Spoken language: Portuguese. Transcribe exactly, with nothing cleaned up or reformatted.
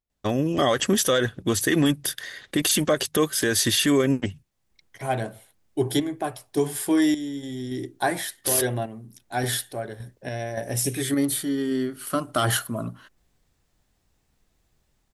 É uma ótima história. Gostei muito. O que que te impactou que você assistiu o anime? Cara, o que me impactou foi a história, mano. A história. É, é simplesmente fantástico, mano.